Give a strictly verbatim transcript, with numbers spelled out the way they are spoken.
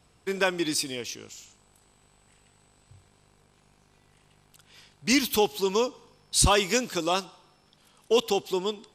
birisini yaşıyor. Bir toplumu saygın kılan, o toplumun